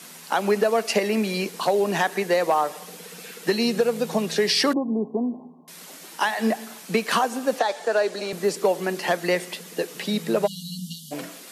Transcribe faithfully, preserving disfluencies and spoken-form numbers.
And when they were telling me how unhappy they were, the leader of the country should have listened. And because of the fact that I believe this government have left the people of